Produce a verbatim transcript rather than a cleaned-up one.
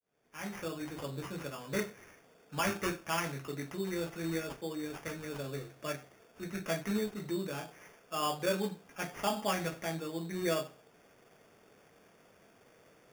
and services of business around it might take time. It could be two years, three years, four years, ten years away. But if you continue to do that, uh, there would, at some point of time, there would be a